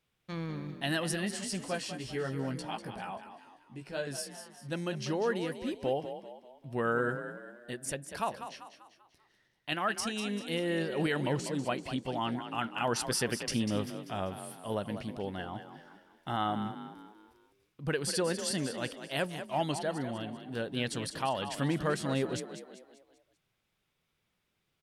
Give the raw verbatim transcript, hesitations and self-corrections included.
Mm. And that was an interesting question to hear everyone talk about, because the majority of people were, it said college. And our team is, we are mostly white people on, on our specific team of, of eleven people now. Um, but it was still interesting that like every, almost everyone, the, the answer was college. For me personally, it was